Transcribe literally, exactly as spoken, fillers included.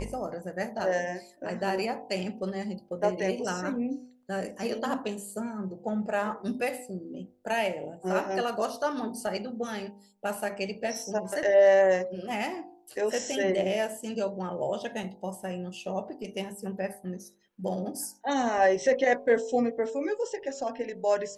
dez horas, é verdade. É, aí uhum. daria tempo, né? A gente poderia Dá tempo, ir lá. Sim. Aí eu tava pensando comprar um perfume para ela, sabe? Uhum. Porque ela gosta muito de sair do banho, passar aquele perfume. Você, é... né? Eu Você sei. tem ideia, assim, de alguma loja que a gente possa ir no shopping, que tem, assim, um perfumes bons? Ah, e você quer perfume, perfume, ou você quer só aquele body